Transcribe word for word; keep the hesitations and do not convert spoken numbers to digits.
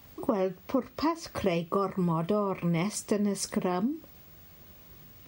Wel, pwrpas creu gormod o ornest yn y sgrym.